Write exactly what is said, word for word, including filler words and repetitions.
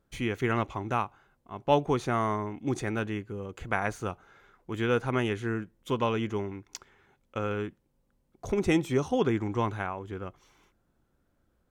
区也非常的庞大啊，包括像目前的这个 K 八 S， 我觉得他们也是做到了一种呃空前绝后的一种状态啊，我觉得。